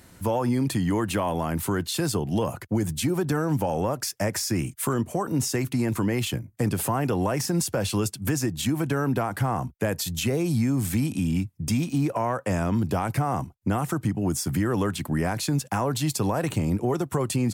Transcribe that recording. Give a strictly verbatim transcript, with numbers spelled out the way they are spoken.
Volume to your jawline for a chiseled look with Juvederm Volux X C. For important safety information and to find a licensed specialist, visit Juvederm dot com. That's J U V E D E R M dot com. Not for people with severe allergic reactions, allergies to lidocaine, or the proteins